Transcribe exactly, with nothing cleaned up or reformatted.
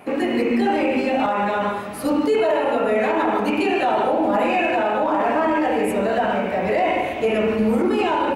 நிற்க வேண்டிய ஆனா சுத்தி வரவங்க வேணா நான் உதிக்கிறதாகவும் மறையறதாகவும் அழகான கதையை சொல்லலாமே தவிர என்னை முழுமையாக